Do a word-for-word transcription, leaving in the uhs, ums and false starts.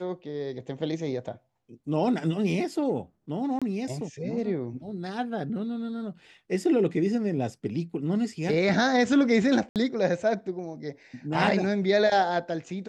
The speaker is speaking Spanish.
que, que estén felices y ya está. No, no, ni eso. No, no, ni ¿En eso. No, no, serio? no, nada. No, no, no, no, no. Eso es lo que dicen en las películas. No, no es Eh, cierto. Ajá, eso es lo que dicen las películas, exacto, como que, ay, no Nada. envíale a, a talcito